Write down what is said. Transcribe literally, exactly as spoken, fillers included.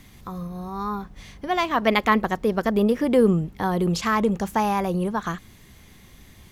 อ๋อไม่เป็นไรค่ะเป็นอาการปกติปกตินี่คือดื่มเอ่อดื่มชาดื่มกาแฟอะไรอย่างงี้หรือเปล่าคะ